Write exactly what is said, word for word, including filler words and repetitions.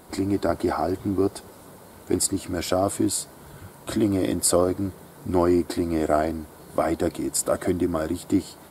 Klinge da gehalten wird, wenn es nicht mehr scharf ist, Klinge entsorgen, neue Klinge rein, weiter geht's. Da könnt ihr mal richtig